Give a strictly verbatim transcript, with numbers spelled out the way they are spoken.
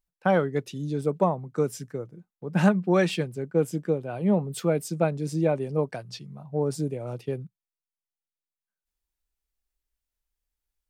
他有一个提议，就是说不然我们各吃各的。我当然不会选择各吃各的啊，因为我们出来吃饭就是要联络感情嘛，或者是聊聊天。